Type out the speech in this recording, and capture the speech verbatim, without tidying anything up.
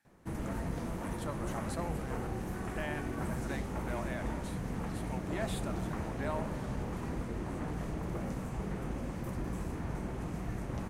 Zo, daar gaan we het zo over hebben. En het rekenmodel ergens. Dat is O P S, dat is een model.